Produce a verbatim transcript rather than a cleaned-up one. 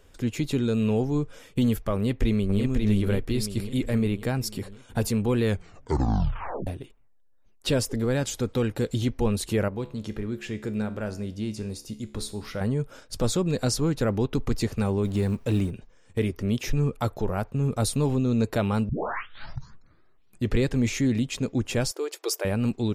исключительно новую и не вполне применимую для европейских и американских, а тем более реалий. Часто говорят, что только японские работники, привыкшие к однообразной деятельности и послушанию, способны освоить работу по технологиям лин, ритмичную, аккуратную, основанную на командах, и при этом еще и лично участвовать в постоянном улучшении